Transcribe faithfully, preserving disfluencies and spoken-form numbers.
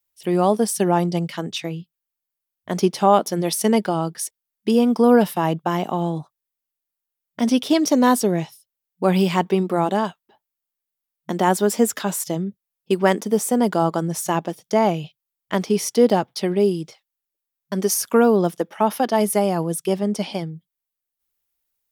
through all the surrounding country, and he taught in their synagogues, being glorified by all. And he came to Nazareth, where he had been brought up. And as was his custom, he went to the synagogue on the Sabbath day, and he stood up to read. And the scroll of the prophet Isaiah was given to him.